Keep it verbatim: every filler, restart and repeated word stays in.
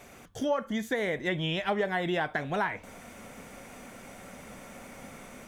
โคตรพิเศษอย่างนี้เอายังไงดีอะแต่งเมื่อไหร่